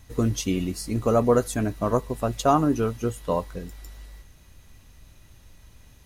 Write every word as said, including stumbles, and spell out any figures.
Concilis, in collaborazione con Rocco Falciano e Giorgio Stockel.